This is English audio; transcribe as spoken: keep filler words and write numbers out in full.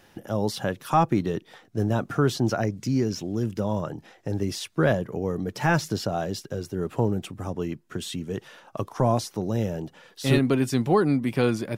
else had copied it, then that person's ideas lived on and they spread or metastasized, as their opponents would probably perceive it, across the land. So, and but it's important because at